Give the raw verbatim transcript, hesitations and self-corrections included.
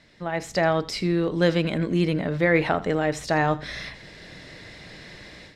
lifestyle to living and leading a very healthy lifestyle.